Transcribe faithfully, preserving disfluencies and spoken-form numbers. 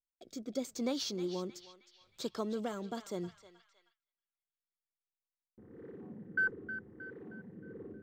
To the destination you want, click on the round button.